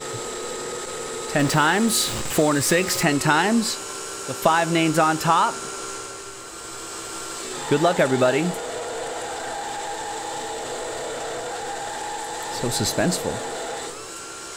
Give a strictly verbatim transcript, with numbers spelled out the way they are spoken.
ten times. Four and a six, ten times. The five names on top. Good luck, everybody. So suspenseful.